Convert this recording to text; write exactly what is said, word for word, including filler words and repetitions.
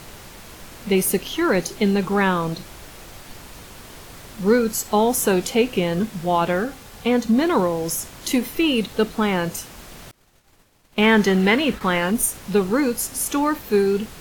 They secure it in the ground. Roots also take in water and minerals to feed the plant. And in many plants, the roots store food